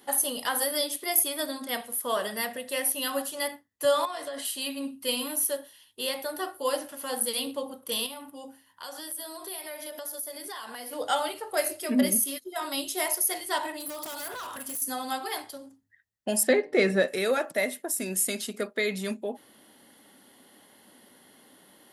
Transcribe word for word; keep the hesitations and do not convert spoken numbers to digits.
Assim, às vezes a gente precisa de um tempo fora, né? Porque assim, a rotina é tão exaustiva, intensa e é tanta coisa pra fazer em pouco tempo. Às vezes eu não tenho energia pra socializar, mas o- a única coisa que eu Uhum. preciso realmente é socializar pra mim voltar ao normal, porque senão eu não aguento. Com certeza. Eu até, tipo assim, senti que eu perdi um pouco